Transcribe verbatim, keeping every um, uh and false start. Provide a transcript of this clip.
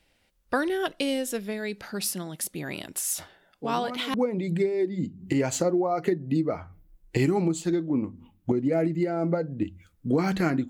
Burnout is a very personal experience. While it ha- Wendigeri eyasarwako eddiba era omusege guno gwe lyali lyambadde gwatandika